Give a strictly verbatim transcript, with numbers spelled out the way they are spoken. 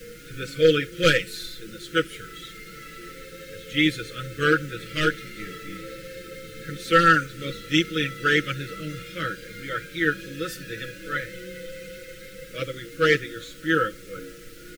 to this holy place in the Scriptures. As Jesus unburdened his heart to you, he concerns most deeply engraved on his own heart, and we are here to listen to him pray. Father, we pray that your Spirit would